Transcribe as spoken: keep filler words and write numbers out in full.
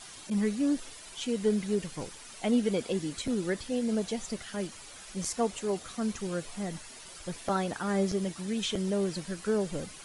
In her youth, she had been beautiful, and even at eighty-two retained the majestic height, the sculptural contour of head, the fine eyes and the Grecian nose of her girlhood.